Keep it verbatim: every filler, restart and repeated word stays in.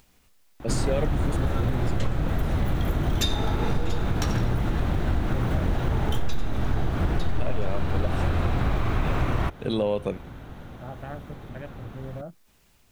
بس يا رب الفلوس ما تخليني. تعال يا عم، لا الا وطني. تعال تعال شوف الحاجات الفنية بقى.